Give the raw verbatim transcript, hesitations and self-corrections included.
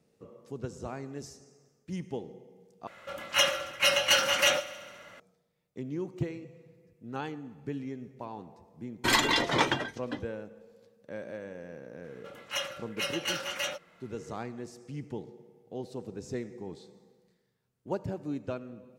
for the Zionist people. In U K, nine billion pound being paid from the uh, uh, from the British to the Zionist people, also for the same cause. What have we done